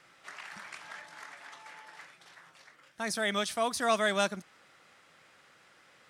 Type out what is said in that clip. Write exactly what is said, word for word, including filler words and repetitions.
Thanks very much, folks. You're all very welcome.